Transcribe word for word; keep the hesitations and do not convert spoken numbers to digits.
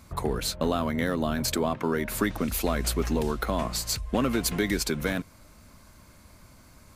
course, allowing airlines to operate frequent flights with lower costs. One of its biggest advantages